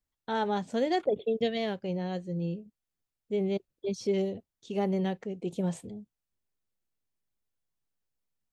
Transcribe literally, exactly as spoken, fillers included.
ああ、まあ、それだったら近所迷惑にならずに、全然練習気兼ねなくできますね。